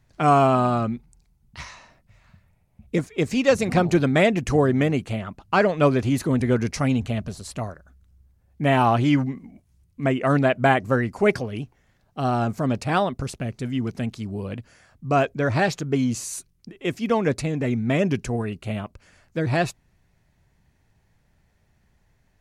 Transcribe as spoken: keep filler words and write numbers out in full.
Um, if if he doesn't come to the mandatory minicamp, I don't know that he's going to go to training camp as a starter. Now, he may earn that back very quickly. Uh, from a talent perspective, you would think he would. But there has to be, if you don't attend a mandatory camp, there has